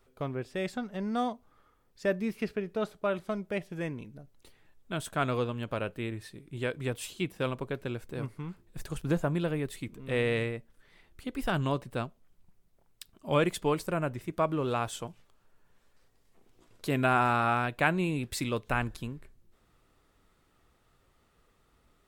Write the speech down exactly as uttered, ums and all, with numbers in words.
conversation, ενώ σε αντίστοιχες περιπτώσεις στο παρελθόν οι παίχτες δεν ήταν. Να σου κάνω εγώ εδώ μια παρατήρηση. Για, για τους Heat θέλω να πω κάτι τελευταίο. Mm-hmm. Ευτυχώς που δεν θα μίλαγα για τους Heat. Mm-hmm. Ε, ποια πιθανότητα ο Eric Spoelstra να αντιθεί Παύλο Λάσο και να κάνει ψηλό tanking